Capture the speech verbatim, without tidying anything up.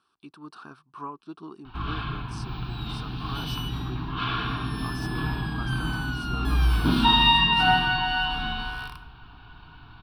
It would have brought little improvement simply to suppress the frequent as long as that physiological